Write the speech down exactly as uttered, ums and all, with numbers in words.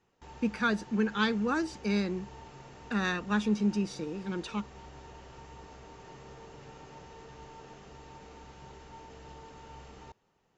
because when I was in uh, Washington, D C, and I'm talking